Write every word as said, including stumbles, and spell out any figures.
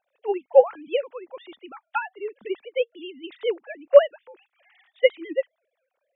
Το οικοανδιέρωτο οικοσύστημα Patriot βρίσκεται ήδη σε ουκρανικό έδαφος. Σε συνεδε...